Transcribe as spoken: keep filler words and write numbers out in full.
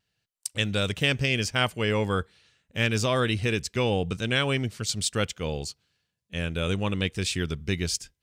And uh, the campaign is halfway over and has already hit its goal, but they're now aiming for some stretch goals. And uh, they want to make this year the biggest